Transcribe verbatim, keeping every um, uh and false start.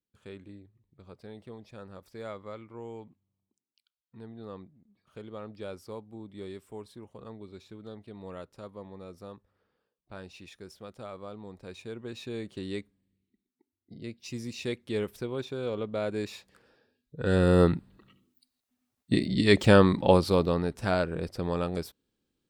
خیلی به خاطر اینکه اون چند هفته اول رو نمیدونم خیلی برام جذاب بود یا یه فورسی رو خودم گذاشته بودم که مرتب و منظم پنج شیش قسمت اول منتشر بشه که یک یک چیزی شکل گرفته باشه، حالا بعدش یکم آزادانه تر احتمالاً قسمت